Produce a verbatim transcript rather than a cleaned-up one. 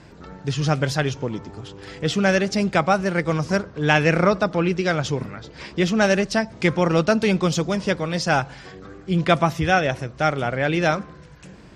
de sus adversarios políticos. Es una derecha incapaz de reconocer la derrota política en las urnas. Y es una derecha que, por lo tanto, y en consecuencia con esa incapacidad de aceptar la realidad,